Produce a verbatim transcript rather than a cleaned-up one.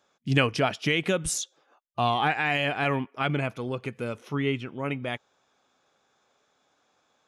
you know, Josh Jacobs. Uh, I, I, I don't, I'm going to have to look at the free agent running back.